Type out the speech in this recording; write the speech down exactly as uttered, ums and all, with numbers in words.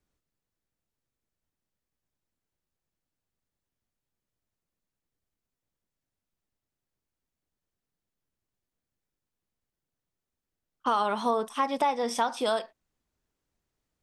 好，然后他就带着小企鹅